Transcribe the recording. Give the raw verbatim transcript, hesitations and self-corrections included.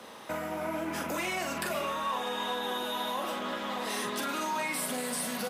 We'll go through the wastelands, through